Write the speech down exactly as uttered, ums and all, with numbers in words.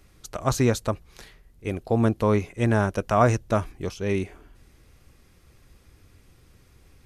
asiasta. En kommentoi enää tätä aihetta, jos ei